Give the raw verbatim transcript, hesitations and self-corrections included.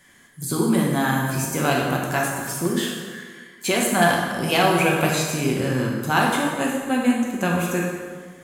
в Зуме на фестивале подкастов «Слышь». Честно, я уже почти э, плачу в этот момент, потому что